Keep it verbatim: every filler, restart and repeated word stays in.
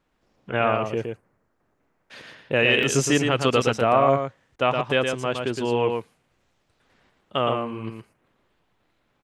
Ja, okay. Ja, es ist eben halt so, dass er da, da hat der zum Beispiel so, ähm,